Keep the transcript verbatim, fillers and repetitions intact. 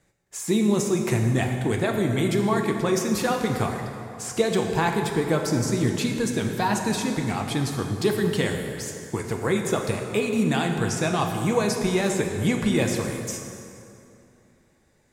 Seamlessly connect with every major marketplace and shopping cart. Schedule package pickups and see your cheapest and fastest shipping options from different carriers, with rates up to eighty-nine percent off U S P S and U P S rates.